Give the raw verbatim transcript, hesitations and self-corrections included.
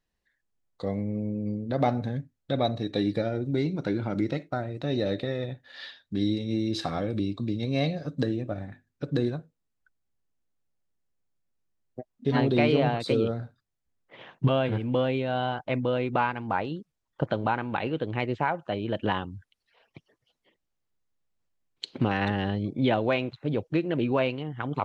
Còn đá banh hả? Đá banh thì tùy cơ ứng biến, mà tự hồi bị tét tay tới giờ cái bị sợ, bị cũng bị ngán ngán á, ít đi á bà, ít đi lắm, chứ không À, có đi cái giống hồi ờ, cái gì xưa. bơi thì Hả? em bơi ờ, em bơi ba năm bảy, có tuần ba năm bảy, có tuần hai tư sáu tùy lịch làm. Mà giờ quen thể dục riết nó bị quen á, không tập